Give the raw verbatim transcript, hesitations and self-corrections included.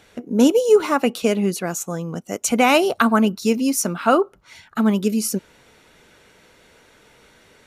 Maybe you have a kid who's wrestling with it. Today, I want to give you some hope. I want to give you some